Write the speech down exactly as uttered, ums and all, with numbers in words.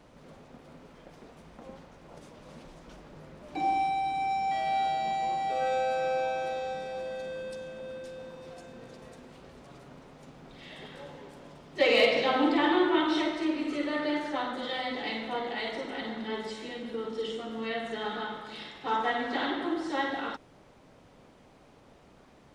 Sehr geehrte Damen und Herren, Bahnchef-T G Cäsar-Test, Fahrsicherheit, Einfahrt, Eizug einunddreißig vierundvierzig von Hoyerswerda. Fahrplan mit der Ankunftszeit